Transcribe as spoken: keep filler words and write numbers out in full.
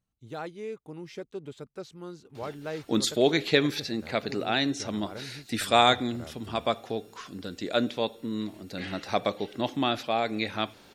uns vorgekämpft. In Kapitel eins haben wir die Fragen vom Habakuk und dann die Antworten und dann hat Habakuk nochmal Fragen gehabt.